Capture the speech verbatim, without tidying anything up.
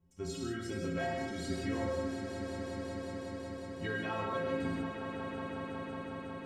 The screws in the back to secure. You're now ready.